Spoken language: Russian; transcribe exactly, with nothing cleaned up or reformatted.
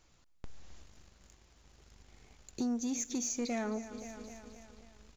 индийский сериал